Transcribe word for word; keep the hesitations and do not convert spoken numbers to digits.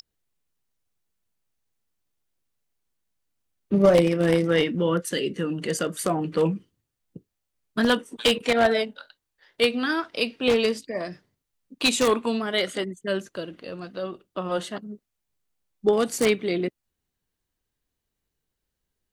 वही वही वही, बहुत सही थे उनके सब सॉन्ग तो। मतलब एक के बाद एक। एक ना, एक प्लेलिस्ट है किशोर कुमार एसेंशियल्स करके, मतलब अ, शायद बहुत सही प्लेलिस्ट।